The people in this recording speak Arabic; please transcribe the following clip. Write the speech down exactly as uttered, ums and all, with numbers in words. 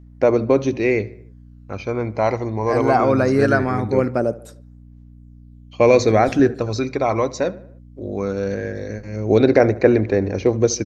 طب البادجت ايه؟ عشان انت عارف الموضوع ده لا، برضه بالنسبة لي قليلة مع اليومين جوه دول. البلد. خلاص ابعت لي التفاصيل كده على الواتساب و... ونرجع نتكلم تاني اشوف بس